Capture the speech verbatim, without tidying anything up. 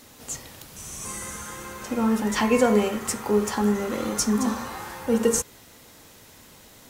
제가 항상 자기 전에 듣고 자는 노래예요, 진짜. 어. 이때